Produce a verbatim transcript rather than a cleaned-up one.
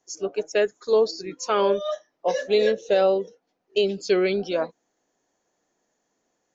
is located close to the town of Lilienfeld in Thuringia.